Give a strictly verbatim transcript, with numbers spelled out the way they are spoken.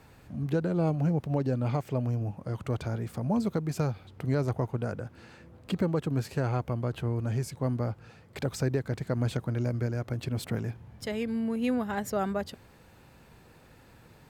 Mjadala muhimu pamoja na hafla muhimu ya kutoa taarifa. Mwanzo kabisa tungeanza kwako dada. Kipi ambacho umesikia hapa ambacho unahisi kwamba kitakusaidia katika maisha kuendelea mbele hapa nchini Australia? Cha muhimu hasa ambacho